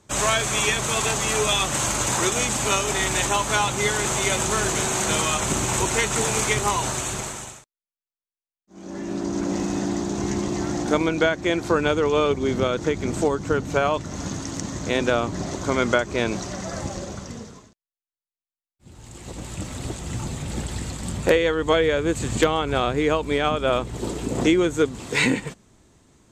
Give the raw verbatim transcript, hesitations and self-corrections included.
Drive the F L W uh, release boat and to help out here at the uh, tournament. So uh, we'll catch you when we get home. Coming back in for another load. We've uh, taken four trips out and uh, coming back in. Hey everybody, uh, this is John. Uh, he helped me out. Uh, he was a